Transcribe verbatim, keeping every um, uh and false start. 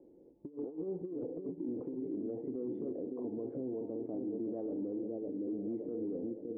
We have also seen increase in residential and commercial waterfront development in recent years.